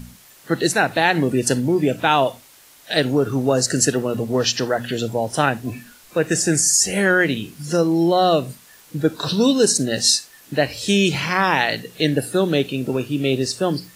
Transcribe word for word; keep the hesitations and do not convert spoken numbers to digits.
it's not a bad movie. It's a movie about Ed Wood, who was considered one of the worst directors of all time. But the sincerity, the love, the cluelessness that he had in the filmmaking, the way he made his films,